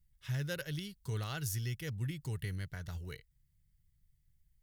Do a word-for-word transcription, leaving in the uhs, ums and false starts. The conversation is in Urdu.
حیدر علی کولار ضلع کے بُڈی کوٹے میں پیدا ہوئے۔